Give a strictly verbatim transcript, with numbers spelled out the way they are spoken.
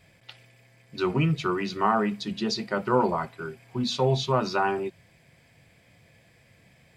De Winter is married to Jessica Durlacher, who is also a Zionist.